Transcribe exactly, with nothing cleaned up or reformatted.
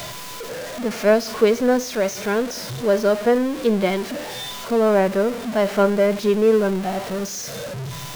The first Quiznos restaurant was opened in Denver, Colorado by founder Jimmy Lambatos.